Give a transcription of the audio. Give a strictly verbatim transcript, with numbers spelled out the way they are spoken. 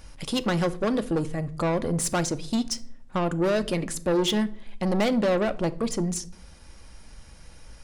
I keep my health wonderfully, thank God, in spite of heat, hard work and exposure, and the men bear up like Britons.